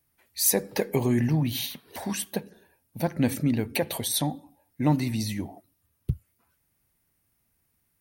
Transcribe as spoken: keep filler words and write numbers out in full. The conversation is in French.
sept rue Louis Proust, vingt-neuf mille quatre cents Landivisiau